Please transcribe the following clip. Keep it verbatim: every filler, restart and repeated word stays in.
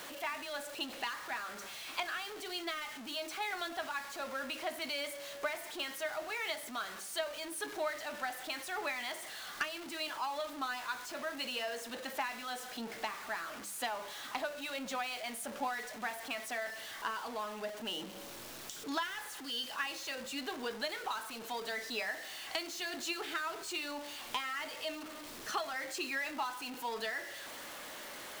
fabulous pink background. And I'm doing that the entire month of October because it is Breast Cancer Awareness Month. So in support of breast cancer awareness, I am doing all of my October videos with the fabulous pink background. So I hope you enjoy it and support breast cancer uh, along with me. Last week I showed you the Woodland embossing folder here and showed you how to add color to your embossing folder